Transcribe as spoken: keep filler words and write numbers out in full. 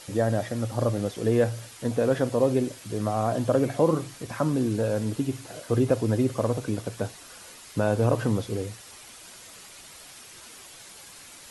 يعني عشان نتهرب من المسؤوليه. انت يا باشا انت راجل، مع انت راجل حر، اتحمل آه، نتيجه حريتك ونتيجه قراراتك اللي خدتها، ما تهربش من المسؤوليه.